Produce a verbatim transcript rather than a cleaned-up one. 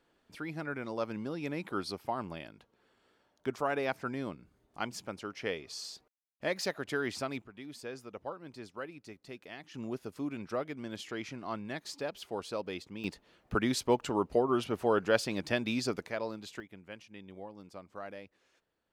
three hundred eleven million acres of farmland. Good Friday afternoon. I'm Spencer Chase. Ag Secretary Sonny Perdue says the department is ready to take action with the Food and Drug Administration on next steps for cell-based meat. Perdue spoke to reporters before addressing attendees of the Cattle Industry Convention in New Orleans on Friday.